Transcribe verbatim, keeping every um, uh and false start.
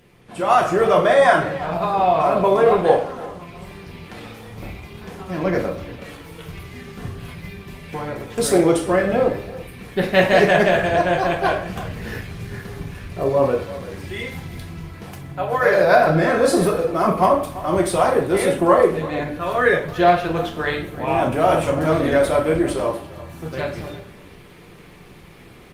Josh, you're the man. Oh, unbelievable. Man, look at that. This thing looks brand new. I love it. Steve, how are you? Yeah, man, this is, I'm pumped. I'm excited. This is great. Hey, man. How are you? Josh, it looks great. Wow, Josh, I'm telling you, you guys outdid yourself. Thank you.